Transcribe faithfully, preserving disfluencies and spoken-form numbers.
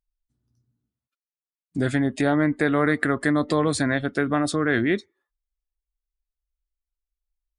Definitivamente, Lore, creo que no todos los N F Ts van a sobrevivir.